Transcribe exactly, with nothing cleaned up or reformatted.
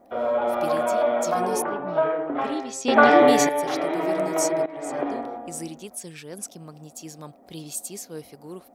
Впереди девяносто дней, три весенних месяца, чтобы вернуть себе красоту и зарядиться женским магнетизмом, привести свою фигуру в